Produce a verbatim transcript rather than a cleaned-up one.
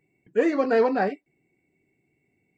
เฮ้ยวันไหนวันไหน